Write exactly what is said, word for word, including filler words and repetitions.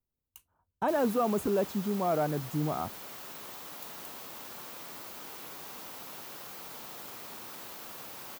Ana zuwa masallacin Juma'a ranar Juma'a.